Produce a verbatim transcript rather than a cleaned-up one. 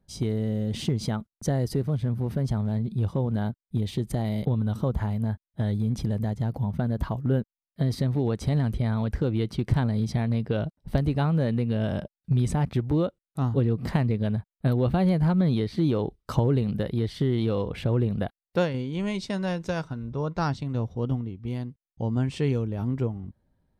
一些事项。在随凤神父分享完以后呢，也是在我们的后台呢，呃，引起了大家广泛的讨论。呃，神父，我前两天啊，我特别去看了一下那个梵蒂冈的那个弥撒直播啊，我就看这个呢，呃，我发现他们也是有口领的，也是有首领的。对，因为现在在很多大型的活动里边，我们是有两种